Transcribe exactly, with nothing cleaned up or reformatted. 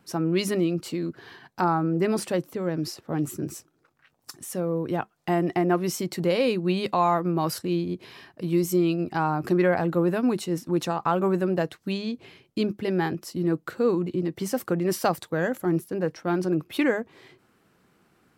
some reasoning to um, demonstrate theorems, for instance. So, yeah, and, and obviously today we are mostly using uh, computer algorithm, which is which are algorithms that we implement, you know, code in a piece of code, in a software, for instance, that runs on a computer